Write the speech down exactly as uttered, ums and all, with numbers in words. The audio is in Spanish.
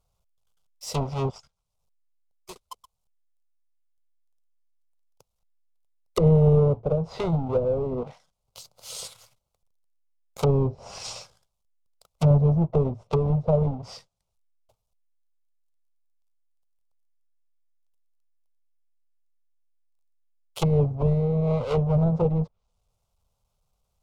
Sí, sí. Eh, otra sí, a ver, pues, no sé si te viste Vis a Vis. Que es de, es de una serie